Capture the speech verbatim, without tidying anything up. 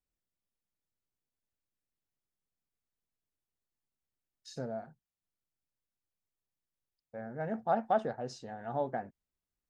是的，对，感觉滑滑雪还行，然后感